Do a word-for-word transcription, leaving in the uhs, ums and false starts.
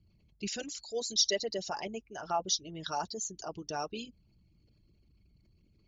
Die fünf großen Städte der Vereinigten Arabischen Emirate sind Abu Dhabi